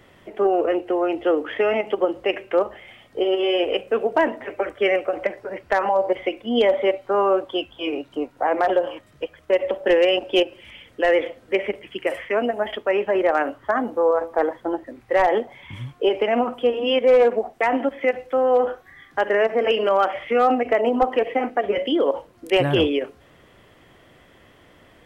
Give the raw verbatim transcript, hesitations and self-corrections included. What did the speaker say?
Tu, en tu introducción y en tu contexto, eh, es preocupante porque en el contexto que estamos de sequía, ¿cierto? Que, que, que además los expertos prevén que la desertificación de nuestro país va a ir avanzando hasta la zona central, eh, tenemos que ir eh, buscando, ¿cierto?, a través de la innovación, mecanismos que sean paliativos de claro. aquello.